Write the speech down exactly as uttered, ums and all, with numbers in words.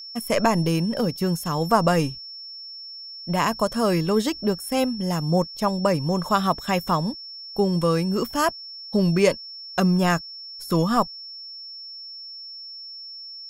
sẽ bàn đến ở chương sáu và bảy. Đã có thời logic được xem là một trong bảy môn khoa học khai phóng, cùng với ngữ pháp, hùng biện, âm nhạc, số học.